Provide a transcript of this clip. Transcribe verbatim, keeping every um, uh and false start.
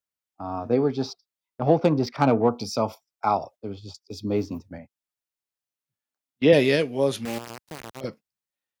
Uh, they were just the whole thing just kinda worked itself out. It was just it's amazing to me. Yeah, yeah, it was, man.